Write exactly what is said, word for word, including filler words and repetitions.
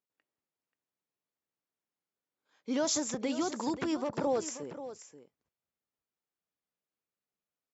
Леша задает глупые вопросы.